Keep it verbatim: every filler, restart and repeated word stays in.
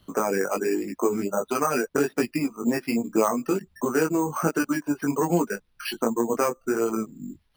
ale economiei naționale, respectiv nefiind granturi, guvernul a trebuit să se împrumute și s-a împrumutat